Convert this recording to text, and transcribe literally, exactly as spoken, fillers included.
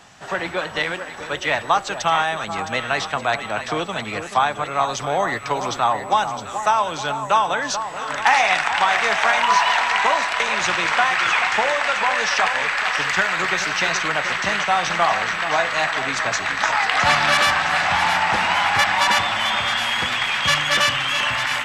Pretty good, David. But you had lots of time, and you've made a nice comeback. You got two of them, and you get five hundred dollars more. Your total is now one thousand dollars. And, my dear friends, both teams will be back for the bonus shuffle to determine who gets the chance to win up to ten thousand dollars right after these messages.